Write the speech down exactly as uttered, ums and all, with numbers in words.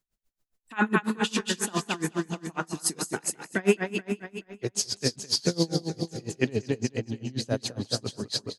having to push yourself through thoughts of suicide, right? right? right? It's, it's so, it is, and you use that term just recently.